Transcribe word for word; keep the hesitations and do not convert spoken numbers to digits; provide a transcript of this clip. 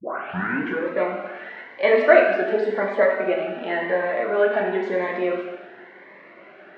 Enjoy the film. And it's great because it takes you from start to beginning, and uh, it really kind of gives you an idea of